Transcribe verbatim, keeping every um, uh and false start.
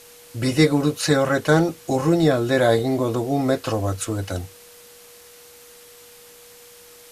Bidegurutze horretan Urruña aldera egingo dugu metro batzuetan.